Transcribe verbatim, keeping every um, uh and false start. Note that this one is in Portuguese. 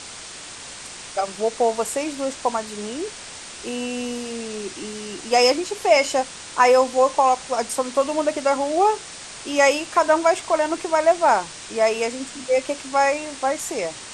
Eu vou pôr vocês duas como admin e, e, e aí a gente fecha. Aí eu vou, coloco, adiciono todo mundo aqui da rua e aí cada um vai escolhendo o que vai levar. E aí a gente vê o que, que vai, vai ser.